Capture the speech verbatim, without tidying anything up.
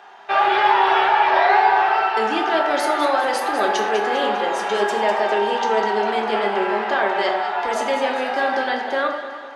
Dhjetra persona u arrestuan që prej të njëjtës, gjë e cila ka tërhequr edhe vëmendjen e ndërkombëtarëve. Presidenti amerikan Donald Trump